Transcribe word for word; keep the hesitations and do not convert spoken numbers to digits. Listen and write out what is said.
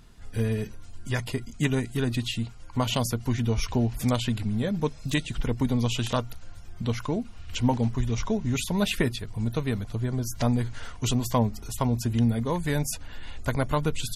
jakie, ile, ile dzieci ma szansę pójść do szkół w naszej gminie, bo dzieci, które pójdą za sześć lat do szkół, czy mogą pójść do szkół, już są na świecie, bo my to wiemy, to wiemy z danych Urzędu Stanu, Stanu Cywilnego, więc tak naprawdę przez